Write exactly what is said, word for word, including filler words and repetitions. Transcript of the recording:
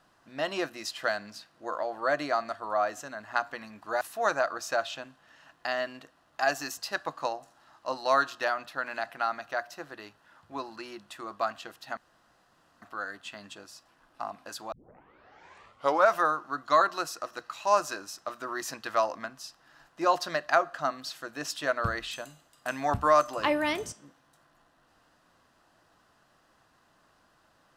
Many of these trends were already on the horizon and happening before that recession, and as is typical, a large downturn in economic activity will lead to a bunch of temporary changes um, as well. However, regardless of the causes of the recent developments, the ultimate outcomes for this generation, and more broadly... I rent...